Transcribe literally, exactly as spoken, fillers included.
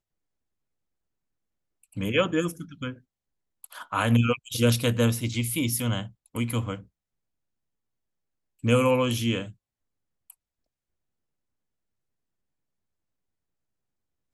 Meu Deus, que coisa. Ai, neurologia acho que deve ser difícil, né? Ui, que horror. Neurologia.